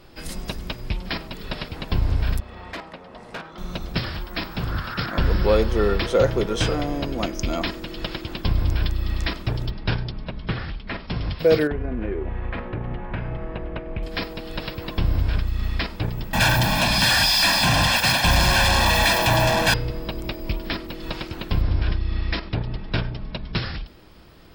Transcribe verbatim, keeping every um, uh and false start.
The blades are exactly the same length now. Better than new.